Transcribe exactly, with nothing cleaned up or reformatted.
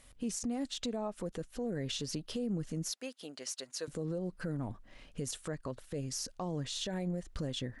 He snatched it off with a flourish as he came within speaking distance of the Little Colonel, his freckled face all ashine with pleasure.